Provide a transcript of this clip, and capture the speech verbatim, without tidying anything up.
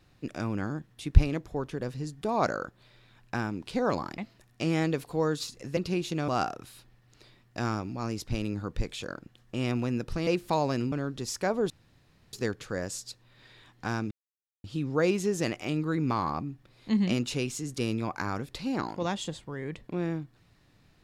owner to paint a portrait of his daughter, um, Caroline. Okay. And, of course, the temptation of love um, while he's painting her picture. And when the plan they fall in, Leonard discovers their tryst, um, he raises an angry mob mm-hmm. and chases Daniel out of town. Well, that's just rude. Well,